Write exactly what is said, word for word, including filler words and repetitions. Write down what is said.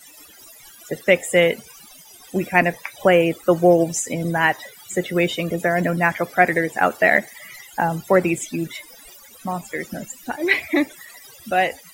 to fix it, we kind of play the wolves in that situation because there are no natural predators out there um, for these huge monsters most of the time. But